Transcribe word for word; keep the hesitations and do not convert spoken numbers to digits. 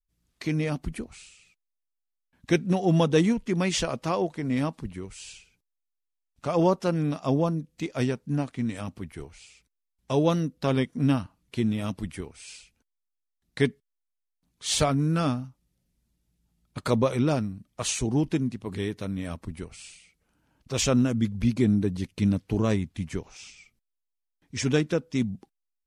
kini Apo Diyos. Ket no umadayo ti maysa a tao kini Apo Diyos, kaawatan nga awan ti ayat na kini Apo Diyos, awan talek na kini Apo Diyos. Ket saan na akabailan asurutin ti pagayitan ni Apo Diyos. Tasan na bigbigen da di kinaturay ti Diyos. Isu dayta ti